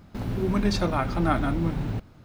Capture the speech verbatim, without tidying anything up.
กูไม่ได้ฉลาดขนาดนั้นมึง